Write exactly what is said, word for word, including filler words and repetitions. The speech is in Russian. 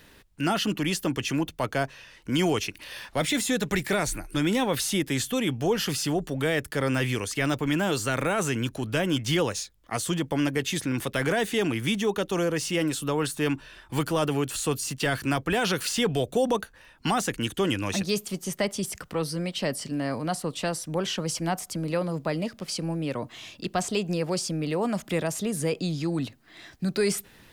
Нашим туристам почему-то пока не очень. Вообще все это прекрасно, но меня во всей этой истории больше всего пугает коронавирус. Я напоминаю, зараза никуда не делась. А судя по многочисленным фотографиям и видео, которые россияне с удовольствием выкладывают в соцсетях, на пляжах все бок о бок, масок никто не носит. Есть ведь и статистика просто замечательная. У нас вот сейчас больше восемнадцать миллионов больных по всему миру. И последние восемь миллионов приросли за июль. Ну, то есть...